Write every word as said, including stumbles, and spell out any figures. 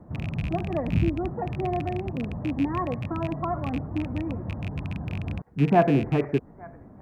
Look at her. She looks like she ain't ever eaten. She's mad. It's probably heartworms. Can't breathe. Just happened in Texas.